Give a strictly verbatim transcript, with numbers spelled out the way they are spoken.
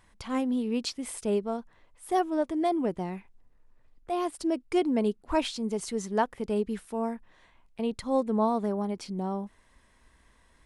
time he reached the stable, several of the men were there. They asked him a good many questions as to his luck the day before, and he told them all they wanted to know.